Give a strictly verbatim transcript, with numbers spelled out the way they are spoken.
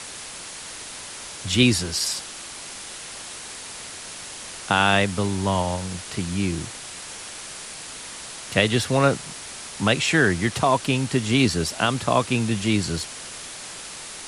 Jesus, I belong to you. Okay, just want to make sure you're talking to Jesus. I'm talking to Jesus.